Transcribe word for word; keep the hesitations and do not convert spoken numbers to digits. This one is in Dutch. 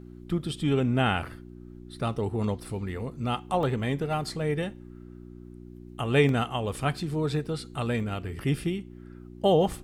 toe te sturen naar, staat er gewoon op het formulier hoor, naar alle gemeenteraadsleden, alleen naar alle fractievoorzitters, alleen naar de Griffie, of